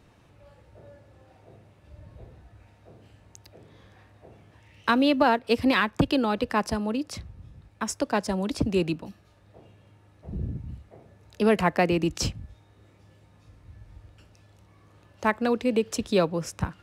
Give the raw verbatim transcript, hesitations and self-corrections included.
আমি এবার এখানে আট থেকে নয়টি কাঁচামরিচ আস্ত কাঁচামরিচ দিয়ে দিব। এবার ঢাকা দিয়ে দিচ্ছি। ঢাকনা উঠিয়ে দেখছি কি অবস্থা।